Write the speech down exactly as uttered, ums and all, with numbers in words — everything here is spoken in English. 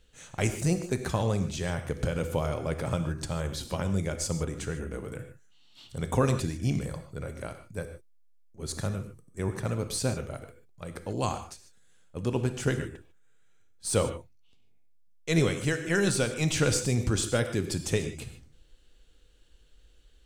I think that calling Jack a pedophile like a hundred times finally got somebody triggered over there. And according to the email that I got, that was kind of, they were kind of upset about it. Like a lot, a little bit triggered. So anyway, here, here is an interesting perspective to take.